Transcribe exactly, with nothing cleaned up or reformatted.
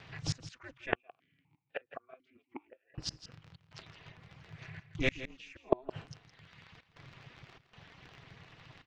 subscription and promoting the product. You ensure